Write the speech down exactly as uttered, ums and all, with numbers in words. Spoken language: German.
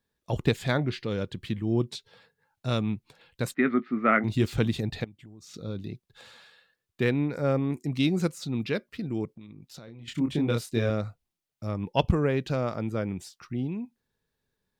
auch der ferngesteuerte Pilot, ähm, dass der sozusagen hier völlig enthemmt loslegt. Denn ähm, im Gegensatz zu einem Jetpiloten zeigen die Studien, dass der ähm, Operator an seinem Screen